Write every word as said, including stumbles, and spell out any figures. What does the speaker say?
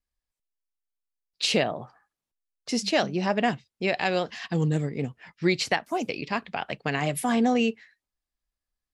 chill. Just chill. You have enough. You, I will, I will never, you know, reach that point that you talked about. Like when I have finally